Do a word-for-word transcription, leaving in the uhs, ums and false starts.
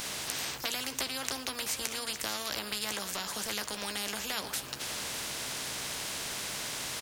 en el interior de un domicilio ubicado en Villa Los Bajos de la comuna de Los Lagos.